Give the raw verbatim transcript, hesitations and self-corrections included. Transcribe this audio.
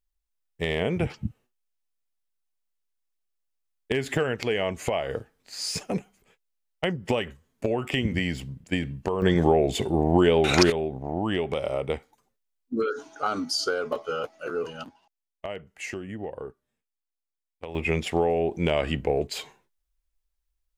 and is currently on fire. Son of, I'm like borking these these burning rolls real, real, real bad. I'm sad about that. I really am. I'm sure you are. Intelligence roll. No, he bolts.